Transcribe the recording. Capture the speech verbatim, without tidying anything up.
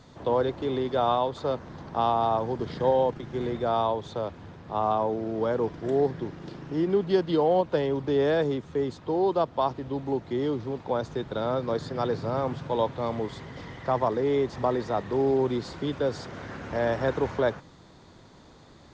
rotatória que liga a alça ao Rodoshop, que liga a alça ao aeroporto. E no dia de ontem o D R fez toda a parte do bloqueio junto com a S T Trans. Nós sinalizamos, colocamos cavaletes, balizadores, fitas é, retroflex